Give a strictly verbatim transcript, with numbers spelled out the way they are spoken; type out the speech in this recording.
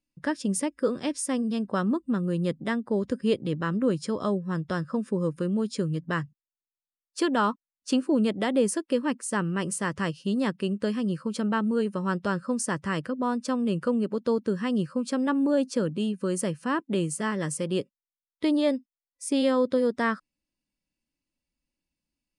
Các chính sách cưỡng ép xanh nhanh quá mức mà người Nhật đang cố thực hiện để bám đuổi châu Âu hoàn toàn không phù hợp với môi trường Nhật Bản. Trước đó, chính phủ Nhật đã đề xuất kế hoạch giảm mạnh xả thải khí nhà kính tới hai nghìn không trăm ba mươi và hoàn toàn không xả thải carbon trong nền công nghiệp ô tô từ hai nghìn không trăm năm mươi trở đi với giải pháp đề ra là xe điện. Tuy nhiên, xê e ô Toyota